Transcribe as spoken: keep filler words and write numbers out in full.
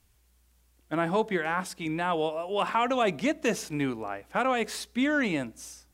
And I hope you're asking now, well, well, how do I get this new life? How do I experience